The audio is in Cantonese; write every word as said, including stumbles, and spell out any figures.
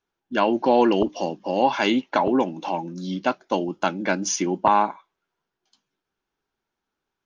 有個老婆婆喺九龍塘義德道等緊小巴